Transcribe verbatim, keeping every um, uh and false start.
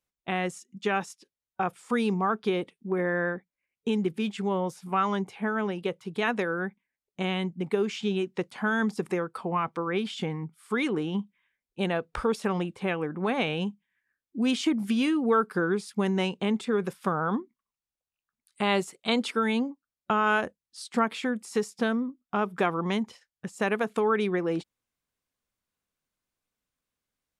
as just a free market where individuals voluntarily get together and negotiate the terms of their cooperation freely in a personally tailored way, we should view workers when they enter the firm as entering a structured system of government, a set of authority relations.